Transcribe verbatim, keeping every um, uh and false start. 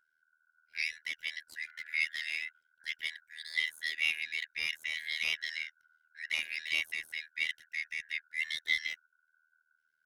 Il definitivt credere, definitely very basic reading. The release is important to the community.